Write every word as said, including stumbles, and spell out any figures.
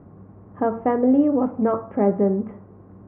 her family was not present